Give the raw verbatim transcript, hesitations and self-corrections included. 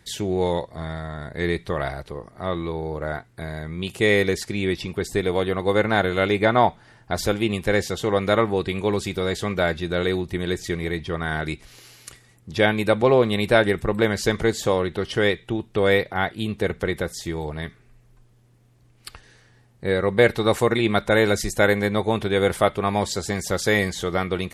suo uh, elettorato. Allora, uh, Michele scrive: cinque Stelle vogliono governare, la Lega no, a Salvini interessa solo andare al voto, ingolosito dai sondaggi e dalle ultime elezioni regionali. Gianni da Bologna: in Italia il problema è sempre il solito, cioè tutto è a interpretazione. Eh, Roberto da Forlì: Mattarella si sta rendendo conto di aver fatto una mossa senza senso, dando